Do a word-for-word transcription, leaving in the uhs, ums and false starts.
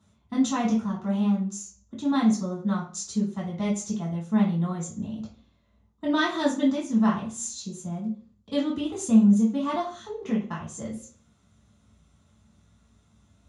and tried to clap her hands, but you might as well have knocked two feather beds together for any noise it made. "When my husband is vice," she said, "it'll be the same as if we had a hundred vices."